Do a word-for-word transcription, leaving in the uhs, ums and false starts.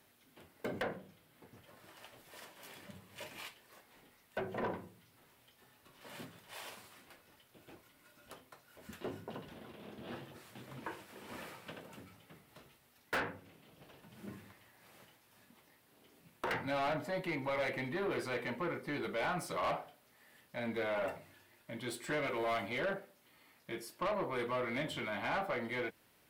Now I'm thinking what I can do is I can put it through the bandsaw and uh, and just trim it along here. It's probably about an inch and a half. I can get it